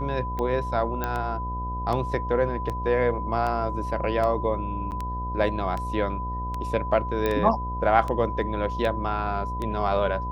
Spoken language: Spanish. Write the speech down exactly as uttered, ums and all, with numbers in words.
después a una a un sector en el que esté más desarrollado con la innovación y ser parte de no. trabajo con tecnologías más innovadoras.